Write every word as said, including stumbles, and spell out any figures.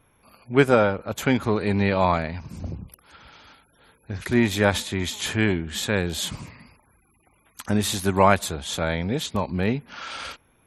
with a, a twinkle in the eye, Ecclesiastes two says, and this is the writer saying this, not me,